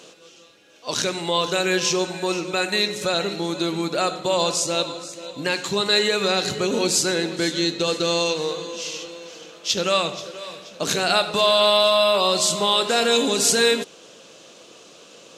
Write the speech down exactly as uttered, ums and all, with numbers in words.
آخه مادرش ام البنین فرموده بود عباسم نکنه یه وقت به حسین بگی داداش. چرا؟ آخه عباس مادر حسین